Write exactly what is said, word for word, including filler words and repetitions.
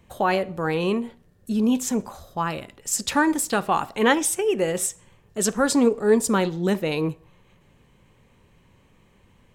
quiet brain, you need some quiet. So turn the stuff off. And I say this as a person who earns my living